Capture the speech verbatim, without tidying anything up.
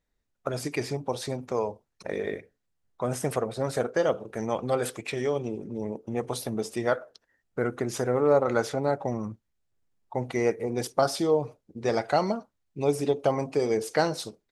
Ahora sí que cien por ciento eh, con esta información certera, porque no, no la escuché yo ni, ni, ni me he puesto a investigar, pero que el cerebro la relaciona con, con que el espacio de la cama no es directamente de descanso,